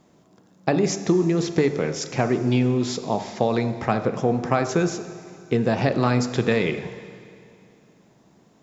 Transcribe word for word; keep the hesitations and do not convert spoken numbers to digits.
At least two newspapers carried news of falling private home prices in their headlines today.